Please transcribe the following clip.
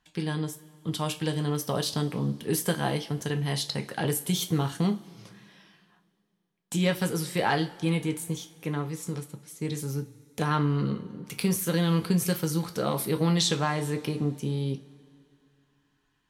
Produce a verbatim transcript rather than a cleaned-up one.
Schauspielern und Schauspielerinnen aus Deutschland und Österreich unter dem Hashtag Alles dicht machen. Die ja fast, also für all jene, die jetzt nicht genau wissen, was da passiert ist, also da haben die Künstlerinnen und Künstler versucht, auf ironische Weise gegen die